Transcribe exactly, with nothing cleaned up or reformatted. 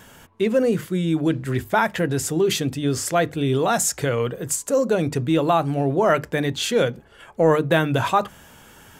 Even if we would refactor the solution to use slightly less code, it's still going to be a lot more work than it should, or than the hot